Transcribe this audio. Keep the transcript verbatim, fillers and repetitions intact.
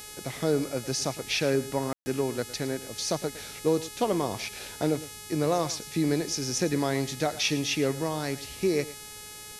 at the home of the Suffolk Show by the Lord Lieutenant of Suffolk, Lord Tollemache. And in the last few minutes, as I said in my introduction, she arrived here